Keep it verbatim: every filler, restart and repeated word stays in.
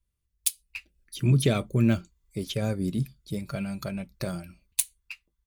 Kimu kyakuna ekyabiri kyenkanankana ttaano.